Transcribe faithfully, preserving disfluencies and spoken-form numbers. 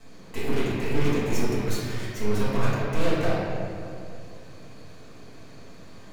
Tikus, tikus, tikus, tikus. Si musa pahat, pahat.